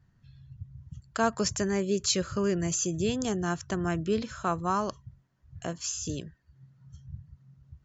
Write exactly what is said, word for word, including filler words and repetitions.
как установить чехлы на сиденья на автомобиль haval эф си